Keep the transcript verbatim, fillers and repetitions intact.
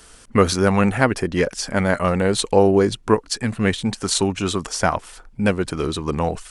Most of them were inhabited yet, and their owners always brought information to the soldiers of the South, never to those of the North.